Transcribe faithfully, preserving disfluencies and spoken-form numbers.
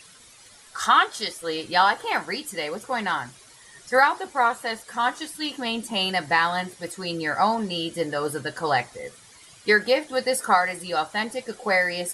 Consciously, y'all, I can't read today. What's going on? Throughout the process, consciously maintain a balance between your own needs and those of the collective. Your gift with this card is the authentic Aquarius